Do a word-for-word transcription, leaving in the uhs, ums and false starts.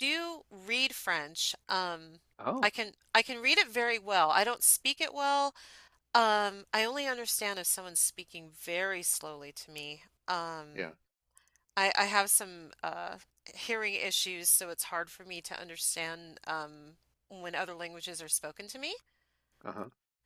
do read French. Um, I Oh, can I can read it very well. I don't speak it well. Um, I only understand if someone's speaking very slowly to me. Um, yeah. I, I have some uh, hearing issues, so it's hard for me to understand um, when other languages are spoken to me. Uh-huh.